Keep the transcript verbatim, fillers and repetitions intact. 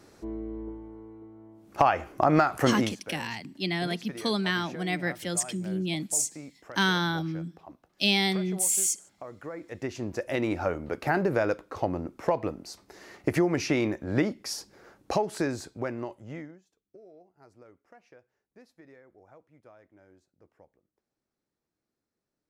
Hi, I'm Matt from Pocket God. You know, like you pull them out whenever it feels convenient. Um, and are a great addition to any home, but can develop common problems. If your machine leaks, pulses when not used, or has low pressure, this video will help you diagnose the problem.